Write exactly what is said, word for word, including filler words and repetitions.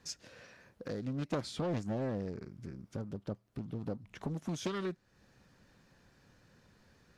é, limitações, né, da, da, da, de como funciona a